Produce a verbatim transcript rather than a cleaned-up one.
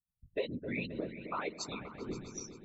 Ben Green with I T, please.